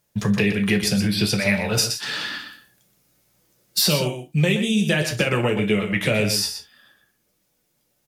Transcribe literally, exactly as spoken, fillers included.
from David Gibson, who's just an analyst. So maybe that's a better way to do it, because